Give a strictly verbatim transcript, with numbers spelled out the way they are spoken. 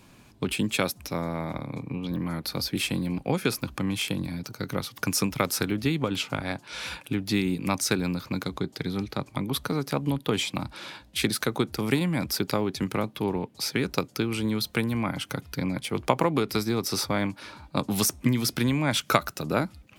очень часто занимаются освещением офисных помещений. Это как раз вот концентрация людей большая, людей, нацеленных на какой-то результат. Могу сказать одно точно. Через какое-то время цветовую температуру света ты уже не воспринимаешь как-то иначе. Вот попробуй это сделать со своим... Не воспринимаешь как-то, да?